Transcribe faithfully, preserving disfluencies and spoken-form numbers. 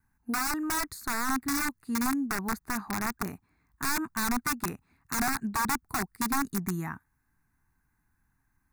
Walmart ᱥᱚᱭᱚᱝᱠᱨᱤᱭᱚ ᱠᱤᱨᱤᱧ ᱵᱮᱵᱚᱥᱛᱟ ᱦᱚᱨᱟᱛᱮ ᱟᱢ ᱟᱢ ᱛᱮᱜᱮ ᱟᱢᱟᱜ ᱫᱩᱨᱤᱵᱽ ᱠᱚ ᱠᱤᱨᱤᱧ ᱤᱫᱤᱭᱟ ᱾